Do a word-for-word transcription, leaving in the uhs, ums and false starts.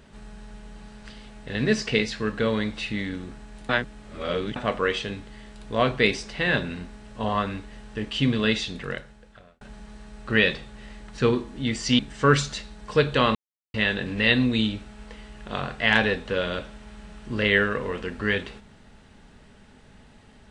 And in this case, we're going to mode operation log base ten on the accumulation direct, uh, grid. So you see, first clicked on ten, and then we uh, added the layer or the grid